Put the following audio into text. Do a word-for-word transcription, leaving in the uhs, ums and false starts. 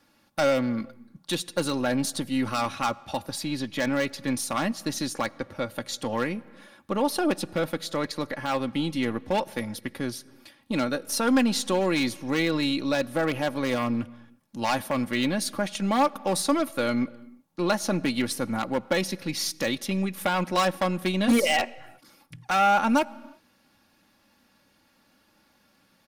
um, just as a lens to view how hypotheses are generated in science, this is like the perfect story. But also it's a perfect story to look at how the media report things, because, you know, that so many stories really led very heavily on life on Venus, question mark, or some of them, less ambiguous than that, were basically stating we'd found life on Venus. Yeah. Uh, and that